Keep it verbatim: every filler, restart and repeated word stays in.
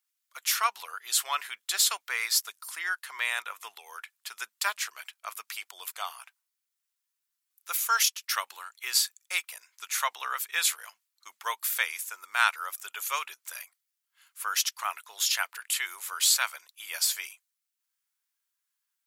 A troubler is one who disobeys the clear command of the Lord to the detriment of the people of God. The first troubler is Achan, the troubler of Israel, who broke faith in the matter of the devoted thing. First Chronicles chapter two, verse seven, E S V.